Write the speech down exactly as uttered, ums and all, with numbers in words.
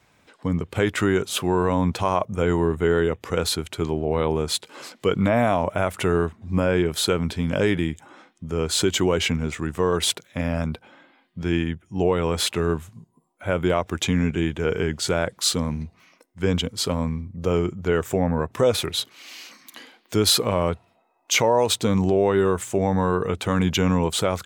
When the Patriots were on top, they were very oppressive to the Loyalists. But now, after May of seventeen eighty, the situation has reversed, and the Loyalists are, have the opportunity to exact some vengeance on the, their former oppressors. This uh, Charleston lawyer, former Attorney General of South